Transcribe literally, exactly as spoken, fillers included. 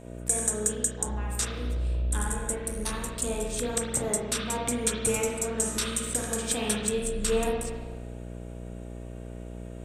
Family on my feet, I bet not catch young cause my dude, there's gonna be so much changes yet.